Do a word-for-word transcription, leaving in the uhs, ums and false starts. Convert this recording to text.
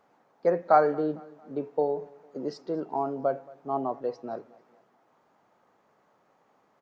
Kirkcaldy depot is still owned but non-operational.